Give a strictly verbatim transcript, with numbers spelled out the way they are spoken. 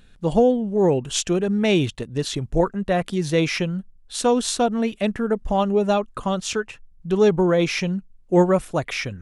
The whole world stood amazed at this important accusation, so suddenly entered upon without concert, deliberation, or reflection.